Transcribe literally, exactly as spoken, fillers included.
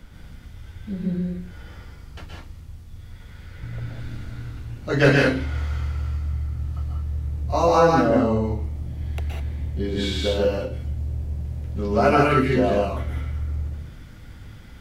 Mm-hmm. Again, all I know is that the ladder kicked out.